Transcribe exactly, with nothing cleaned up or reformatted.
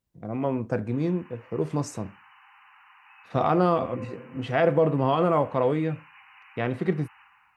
يعني هم مترجمين الحروف نصا. فانا مش مش عارف برضو، ما هو انا لو كرويه، يعني فكره